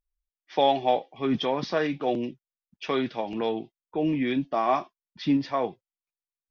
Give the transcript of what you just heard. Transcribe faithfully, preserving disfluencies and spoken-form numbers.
放學去左西貢翠塘路公園打韆鞦